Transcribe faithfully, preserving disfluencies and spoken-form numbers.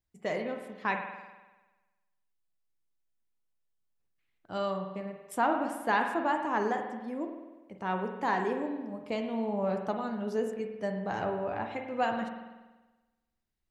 تقريبا في الحجم. اه كانت صعبة، بس عارفة بقى اتعلقت بيهم، اتعودت عليهم، وكانوا طبعا لذاذ جدا بقى، واحب بقى مش...